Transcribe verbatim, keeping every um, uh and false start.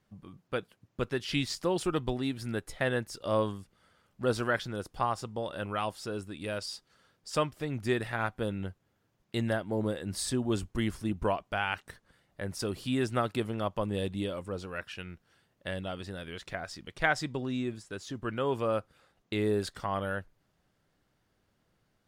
but but that she still sort of believes in the tenets of resurrection, that it's possible. And Ralph says that yes, something did happen in that moment, and Sue was briefly brought back, and so he is not giving up on the idea of resurrection. And obviously neither is Cassie, but Cassie believes that Supernova is Connor.